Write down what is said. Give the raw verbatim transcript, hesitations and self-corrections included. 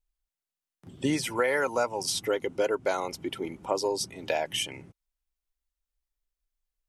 These rare levels strike a better balance between puzzles and action.